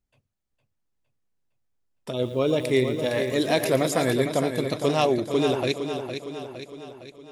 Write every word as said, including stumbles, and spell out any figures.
طيب بقول لك ايه، انت ايه الاكله مثلا اللي انت ممكن تاكلها وكل اللي حواليك